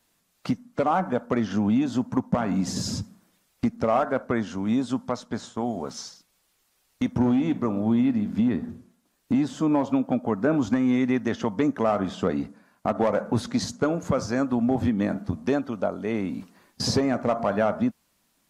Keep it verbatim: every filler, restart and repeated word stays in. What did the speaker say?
que traga prejuízo para o país, que traga prejuízo para as pessoas, que proíbam o ir e vir. Isso nós não concordamos, nem ele deixou bem claro isso aí. Agora, os que estão fazendo o movimento dentro da lei, sem atrapalhar a vida